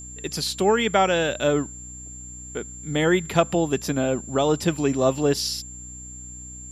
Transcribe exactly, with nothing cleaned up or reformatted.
it's a story about a, a, a married couple that's in a relatively loveless